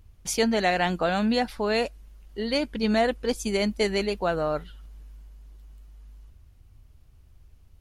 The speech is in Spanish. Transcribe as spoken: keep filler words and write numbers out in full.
de la Gran Colombia fue le primer presidente del Ecuador.